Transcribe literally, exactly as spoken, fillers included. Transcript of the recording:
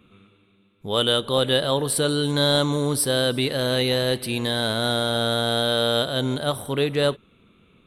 ولقد أرسلنا موسى بآياتنا أن أخرج